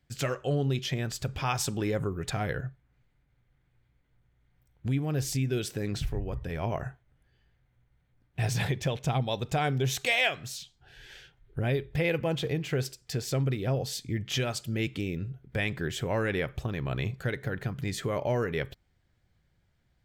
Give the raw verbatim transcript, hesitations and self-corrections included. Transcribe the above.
It's our only chance to possibly ever retire. We want to see those things for what they are. As I tell Tom all the time, they're scams, right? Paying a bunch of interest to somebody else. You're just making bankers who already have plenty of money, credit card companies who already have